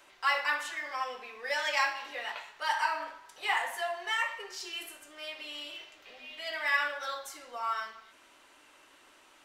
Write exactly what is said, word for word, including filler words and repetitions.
I, I'm sure your mom will be really happy to hear that. But, um, yeah, so mac and cheese has maybe been around a little too long.